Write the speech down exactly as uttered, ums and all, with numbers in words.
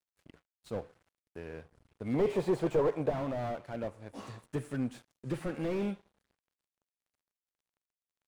here. So the, the matrices which are written down are kind of have, have different different name.